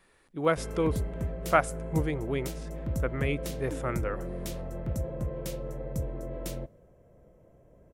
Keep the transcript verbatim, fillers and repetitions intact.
It was those fast-moving wings that made the thunder.